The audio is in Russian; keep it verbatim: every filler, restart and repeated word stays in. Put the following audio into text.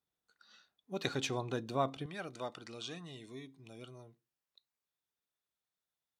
Вот я хочу вам дать два примера, два предложения, и вы, наверное,